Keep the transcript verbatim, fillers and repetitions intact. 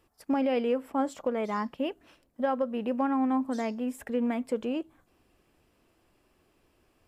मैले अहिले first coli राखेँ र अब भिडियो बनाउनको लागि स्क्रिनमा एकचोटी